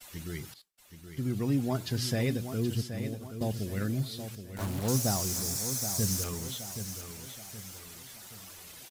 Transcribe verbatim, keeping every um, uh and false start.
degrees. Do we really want to say that those with more self-awareness are more valuable than those?